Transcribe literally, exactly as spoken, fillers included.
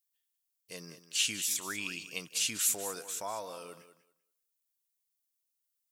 in Q three, in Q four that followed,